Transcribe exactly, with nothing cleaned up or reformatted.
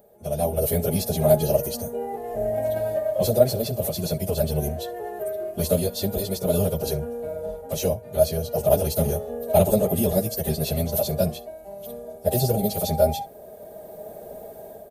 de la llauna, de fer entrevistes i homenatges a l'artista. Els centenaris serveixen per farcir de sentit els anys anodins. La història sempre és més treballadora que el present. Per això, gràcies al treball de la història, ara podem recollir els rèdits d'aquells naixements de fa cent anys, d'aquells esdeveniments que fa cent anys